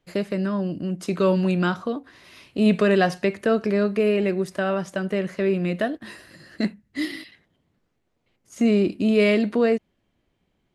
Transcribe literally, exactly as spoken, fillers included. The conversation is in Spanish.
jefe, ¿no? Un, un chico muy majo. Y por el aspecto creo que le gustaba bastante el heavy metal. Sí, y él pues